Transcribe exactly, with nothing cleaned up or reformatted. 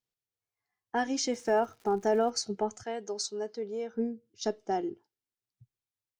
Ary Scheffer peint alors son portrait dans son atelier rue Chaptal.